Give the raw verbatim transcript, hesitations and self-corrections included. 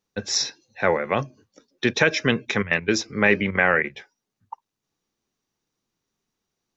However, detachment commanders may be married.